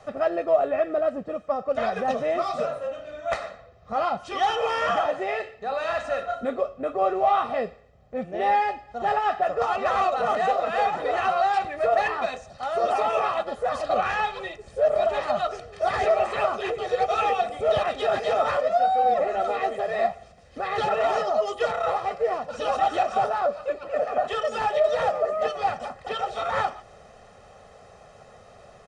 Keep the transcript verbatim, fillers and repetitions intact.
تغلقوا العمه لازم تلفها كلها. جاهزين؟ خلاص يلا جاهزين؟ يلا ياسر نقول نقول واحد اثنين ثلاثة قول. يلا يلا يا ابني يلا يا ابني ما تلبس بسرعة بسرعة يا ابني تخلص. هنا مع السريع مع السريع واحد فيها يا سلام. جرب جرب جرب جرب بسرعة.